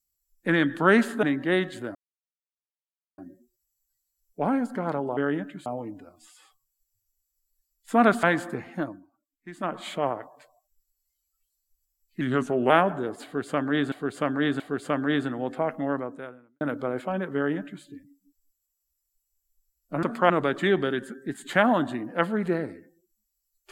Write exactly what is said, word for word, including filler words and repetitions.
and embrace them and engage them. Why is God alive? Very interesting how he does. It's not a surprise to him. He's not shocked. He has allowed this for some reason, for some reason, for some reason, and we'll talk more about that in a minute, but I find it very interesting. I don't know about you, but it's it's challenging every day